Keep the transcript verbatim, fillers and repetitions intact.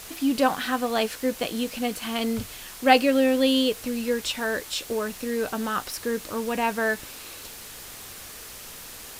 If you don't have a life group that you can attend regularly through your church or through a MOPS group or whatever,